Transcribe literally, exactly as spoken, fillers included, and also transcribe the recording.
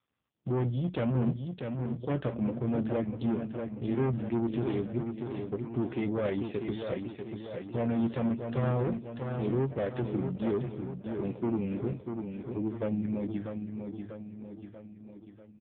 bw'ogiyitamu kwata ku mukono gwa ddyo era ovuge butereevu okutuuka ewaayise kusayise wanoyita mu ttaawo era okwate ku ddyo ku nkulungo oluvannyuma ogiva